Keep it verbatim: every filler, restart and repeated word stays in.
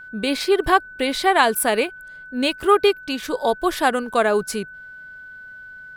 বেশিরভাগ pressure আলসারে necrotic tissue অপসারণ করা উচিত।